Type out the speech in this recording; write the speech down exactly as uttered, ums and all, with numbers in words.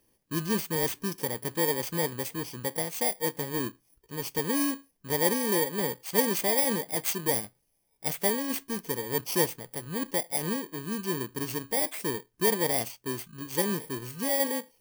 единственного спикера, которого смог дослушать до конца, это вы. Потому что вы говорили, ну, своими словами от себя. Остальные спикеры, вот честно, как будто они увидели презентацию первый раз. То есть за них их сделали,